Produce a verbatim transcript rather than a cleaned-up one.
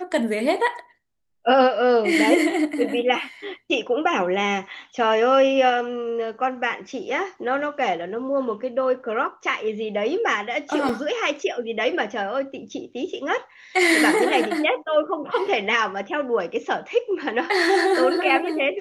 không cần gì hết á. ờ ờ Đấy, bởi vì là chị cũng bảo là trời ơi, um, con bạn chị á, nó nó kể là nó mua một cái đôi crop chạy gì đấy mà đã Ờ. triệu rưỡi hai triệu gì đấy, mà trời ơi chị chị tí chị ngất. Chị bảo thế này thì chết tôi, không không thể nào mà theo đuổi cái sở thích mà nó tốn kém như thế